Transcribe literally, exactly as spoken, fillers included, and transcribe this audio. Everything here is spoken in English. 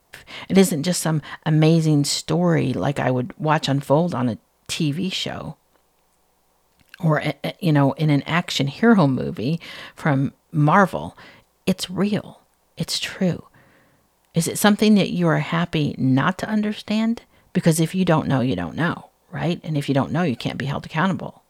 It isn't just some amazing story like I would watch unfold on a T V show or, you know, in an action hero movie from Marvel. It's real. It's true. Is it something that you are happy not to understand? Because if you don't know, you don't know, right? And if you don't know, you can't be held accountable.